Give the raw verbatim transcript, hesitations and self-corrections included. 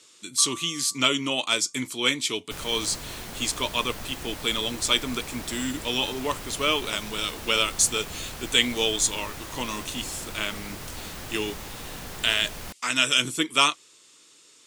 So he's now not as influential because he's got other people playing alongside him that can do a lot of the work as well. Um, whether, whether it's the, the Dingwalls or Conor O'Keefe, um, you know, uh, and I, and I think that